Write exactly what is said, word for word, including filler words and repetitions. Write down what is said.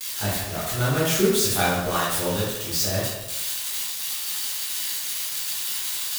I could not command my troops if I were blindfolded, he said.